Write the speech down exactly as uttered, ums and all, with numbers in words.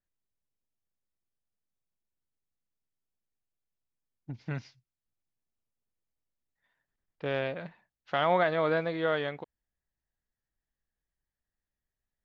对，反正我感觉我在那个幼儿园过。